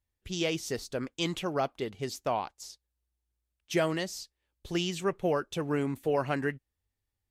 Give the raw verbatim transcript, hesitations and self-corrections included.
P A system interrupted his thoughts. "Jonas, please report to room four hundred.